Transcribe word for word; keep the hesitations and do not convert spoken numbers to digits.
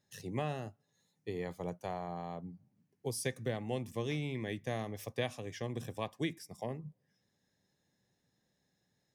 לחימה, אבל אתה עוסק בהמון דברים, היית מפתח הראשון בחברת וויקס, נכון?